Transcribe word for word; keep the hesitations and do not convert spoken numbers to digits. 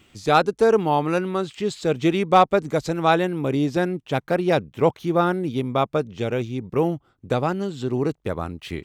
زِیٛادٕ تر معاملَن منٛز چھِ سرجری باپتھ گژھَن والٮ۪ن مریضَن چکر یا درٛۄکھ یِوان، ییٚمہِ باپتھ جرٲحی برٛونٛہہ دوا نہِ ضروٗرت پٮ۪وان چھِ ۔